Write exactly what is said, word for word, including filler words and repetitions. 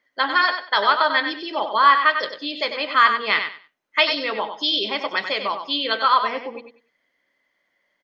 แล้วถ้า แต่ว่าตอนนั้นที่พี่บอกว่า ถ้าเกิดพี่เซ็นไม่ทันเนี่ย ให้อีเมลบอกพี่ ให้ส่งเมสเสจบอกพี่ แล้วก็เอาไปให้คุณ วิ